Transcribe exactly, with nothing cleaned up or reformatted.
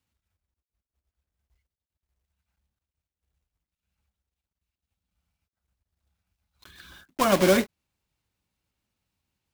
Bueno, pero